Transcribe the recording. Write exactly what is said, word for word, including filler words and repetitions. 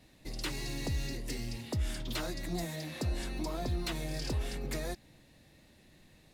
И, и, и в огне мой мир горит.